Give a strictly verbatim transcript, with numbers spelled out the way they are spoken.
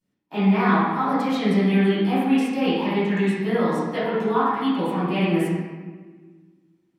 And now, politicians in nearly every state have introduced bills that would block people from getting this